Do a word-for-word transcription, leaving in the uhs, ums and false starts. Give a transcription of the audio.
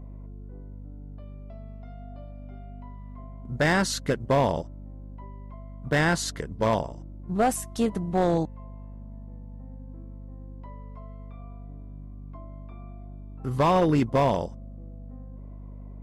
Basketball. Basketball. Баскетбол. Volleyball.